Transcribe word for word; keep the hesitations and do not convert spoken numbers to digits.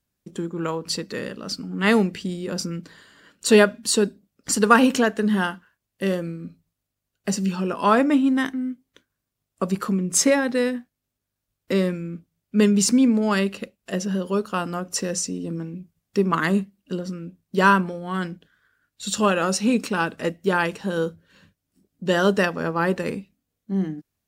du ikke har lov til det, eller sådan, hun er jo en pige, og sådan. Så, jeg, så, så det var helt klart den her, øhm, altså vi holder øje med hinanden, og vi kommenterer det, øhm, men hvis min mor ikke altså havde ryggrad nok til at sige, jamen, det er mig, eller sådan, jeg er moren, så tror jeg da også helt klart, at jeg ikke havde været der, hvor jeg var i dag. Mm.